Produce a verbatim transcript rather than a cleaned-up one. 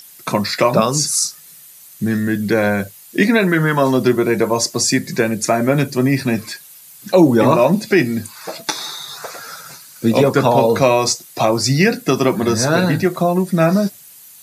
Konstanz. Konstanz. Wir müssen, äh, irgendwann müssen wir mal noch darüber reden, was passiert in diesen zwei Monaten, wo ich nicht oh, ja. im Land bin. Videocall. Ob der Podcast pausiert oder ob wir das ja. per Videocall aufnehmen.